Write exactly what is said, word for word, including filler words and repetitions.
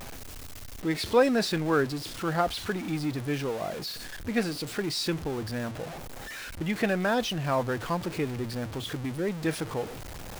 We explain this in words, it's perhaps pretty easy to visualize, because it's a pretty simple example. But you can imagine how very complicated examples could be very difficult